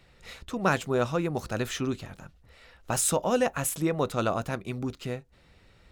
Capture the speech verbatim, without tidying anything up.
تو مجموعه های مختلف شروع کردم و سوال اصلی مطالعاتم این بود که